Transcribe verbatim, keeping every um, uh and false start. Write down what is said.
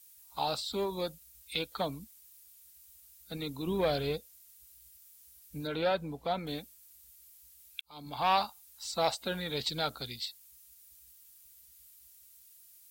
આસોવદ એકમ અને ગુરુવારે નડિયાદ મુકામે આ મહાશાસ્ત્રની રચના કરી છે.